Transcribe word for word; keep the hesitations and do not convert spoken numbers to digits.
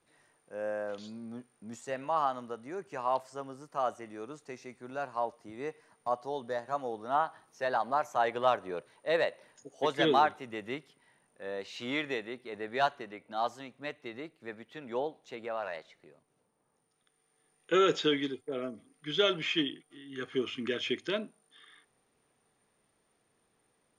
Ee, Mü Müsemma Hanım da diyor ki hafızamızı tazeliyoruz. Teşekkürler Halk T V. Atol Behramoğlu'na selamlar, saygılar diyor. Evet, Jose Marti dedik, e, şiir dedik, edebiyat dedik, Nazım Hikmet dedik ve bütün yol Che Guevara'ya çıkıyor. Evet sevgili Ferhan, güzel bir şey yapıyorsun gerçekten.